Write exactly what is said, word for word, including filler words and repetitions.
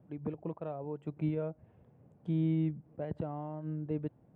बिल्कुल ख़राब हो चुकी है कि पहचान दे